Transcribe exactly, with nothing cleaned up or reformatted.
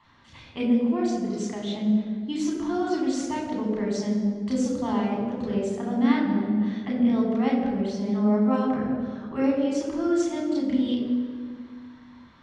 In the course of the discussion, you suppose a respectable person to supply the place of a madman, an ill-bred person, or a robber, or if you suppose him to be